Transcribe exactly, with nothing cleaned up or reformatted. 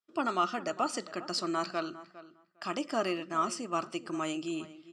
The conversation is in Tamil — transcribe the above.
பணமாக டெபாசிட் கட்ட சொன்னார்கள். கடைக்காரரின் ஆசை வார்த்தைக்கு மயங்கி